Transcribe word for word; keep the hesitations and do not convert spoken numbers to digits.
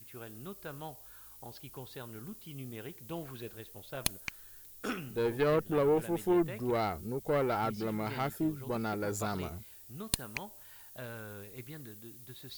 culturelle, notamment en ce qui concerne l'outil numérique dont vous êtes responsable. Deviot la wofufu dua nuko la adlama hafi bona la zama. Notamment euh, eh bien de, de, de ce